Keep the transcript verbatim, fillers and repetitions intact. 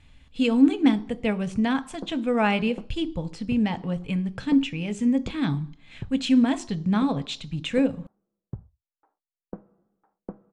He only meant that there was not such a variety of people to be met with in the country as in the town, which you must acknowledge to be true.